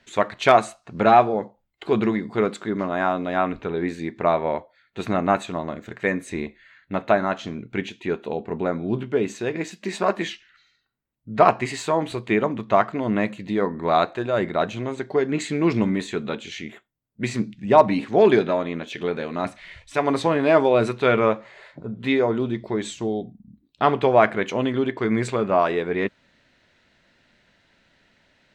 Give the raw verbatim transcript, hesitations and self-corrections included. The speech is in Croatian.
svaka čast, bravo. Tko drugi u Hrvatskoj ima na, jav, na javnoj televiziji pravo, to je na nacionalnoj frekvenciji, na taj način pričati o, o problemu udbe i svega, i se ti shvatiš, da, ti si s ovom satirom dotaknuo neki dio gledatelja i građana za koje nisi nužno mislio da ćeš ih, mislim, ja bi ih volio da oni inače gledaju nas, samo nas oni ne vole, zato jer dio ljudi koji su, ajmo to ovako reći, oni ljudi koji misle da je vrijedno